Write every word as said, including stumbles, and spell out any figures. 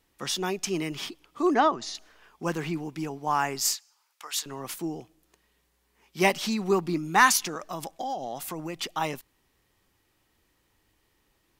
Verse nineteen, and he, who knows whether he will be a wise person or a fool? Yet he will be master of all for which I have.